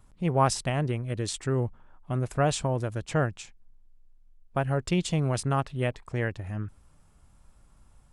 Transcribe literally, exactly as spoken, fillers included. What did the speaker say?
He was standing, it is true, on the threshold of the Church, but her teaching was not yet clear to him.